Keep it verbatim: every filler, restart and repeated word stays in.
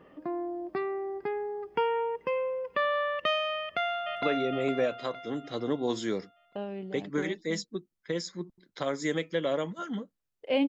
Yemeği veya tatlının tadını bozuyor. Öyle. Peki böyle doğru. fast food, fast food tarzı yemeklerle aran var mı? En